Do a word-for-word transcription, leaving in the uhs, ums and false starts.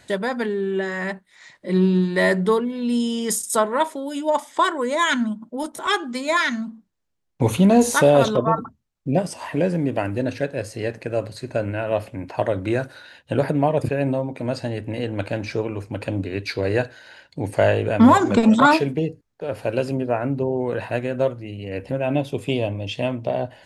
الشباب ال- ال- دول يتصرفوا ويوفروا يعني وتقضي يعني. وفي ناس صح آه، ولا شباب. غلط؟ لا صح، لازم يبقى عندنا شوية أساسيات كده بسيطة نعرف نتحرك بيها. يعني الواحد معرض فعلا إن هو ممكن مثلا يتنقل مكان شغله في مكان بعيد شوية، فيبقى ما ما ممكن بيروحش اه. البيت، فلازم يبقى عنده حاجة يقدر يعتمد على نفسه فيها، مش هيعمل بقى